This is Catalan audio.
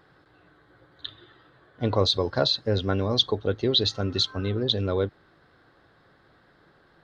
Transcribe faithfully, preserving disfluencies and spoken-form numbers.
En qualsevol cas, els manuals cooperatius estan disponibles en la web.